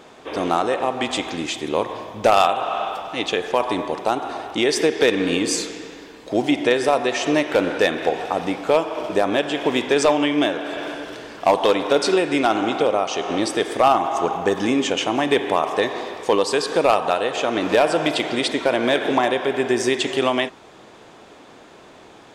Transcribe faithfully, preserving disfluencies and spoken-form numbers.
a bicicliștilor, dar, aici e foarte important, este permis cu viteza de Schneckentempo, adică de a merge cu viteza unui melc. Autoritățile din anumite orașe, cum este Frankfurt, Berlin și așa mai departe, folosesc radare și amendează bicicliștii care merg cu mai repede de zece kilometri.